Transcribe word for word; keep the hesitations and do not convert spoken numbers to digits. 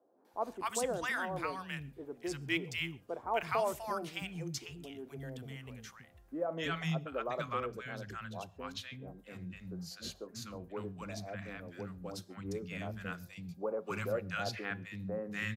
Obviously, Obviously player, player empowerment, empowerment is a big, is a big deal, deal. But how, but how far, far can you take it when you're demanding a trade? Yeah, I mean, yeah, I, mean I think a lot, I think a lot of players are kind of just watching and, and, and suspect, so, you know, what is going to happen or what's going to give. And I think whatever, whatever does happen, then